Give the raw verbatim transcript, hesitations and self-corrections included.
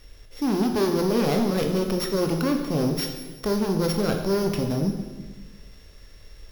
He, being a man, might make us go to good things, though he was not going to them.